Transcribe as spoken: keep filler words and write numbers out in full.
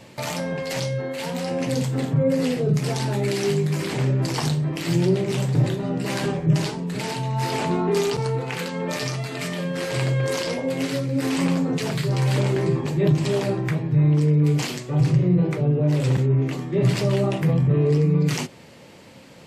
Yes, so I'm